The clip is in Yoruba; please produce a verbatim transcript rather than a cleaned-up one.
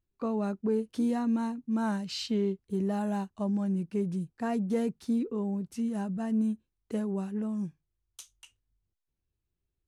kọ́ wa pé kí a má máa ṣe ìlara ọmọnìkejì, ká jẹ́ kí ohun tí a bá ní tẹ́ wa lọ́rùn.